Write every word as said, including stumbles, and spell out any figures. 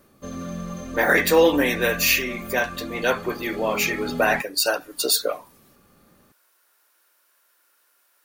Mary told me that she got to meet up with you while she was back in San Francisco.